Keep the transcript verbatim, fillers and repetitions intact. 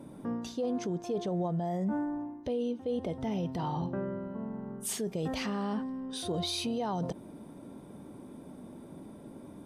天主借着我们卑微的代祷，赐给他所需要的。